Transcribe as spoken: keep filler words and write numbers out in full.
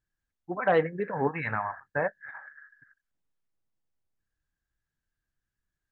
Scuba diving भी तो हो रही है ना वहाँ पे?